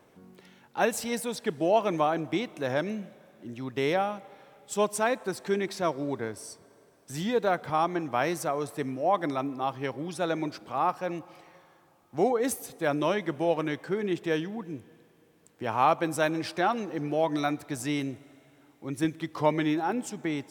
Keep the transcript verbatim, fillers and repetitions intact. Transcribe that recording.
Als Jesus geboren war in Bethlehem, in Judäa, zur Zeit des Königs Herodes, siehe, da kamen Weise aus dem Morgenland nach Jerusalem und sprachen: Wo ist der neugeborene König der Juden? Wir haben seinen Stern im Morgenland gesehen und sind gekommen, ihn anzubeten.